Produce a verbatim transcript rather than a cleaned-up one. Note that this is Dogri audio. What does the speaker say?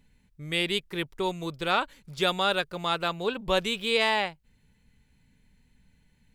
मेरी क्रिप्टो मुद्रा जमा रकमा दा मुल्ल बधी गेआ ऐ।